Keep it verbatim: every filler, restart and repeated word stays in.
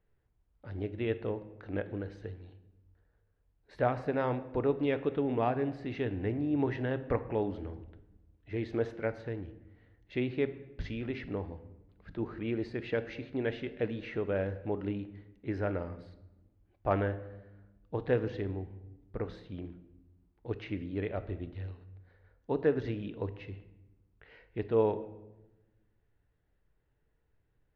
A někdy je to k neunesení. Zdá se nám podobně jako tomu mládenci, že není možné proklouznout, že jsme ztraceni, že jich je příliš mnoho. V tu chvíli se však všichni naši Elíšové modlí i za nás. Pane, otevři mu, prosím, oči víry, aby viděl. Otevři jí oči. Je to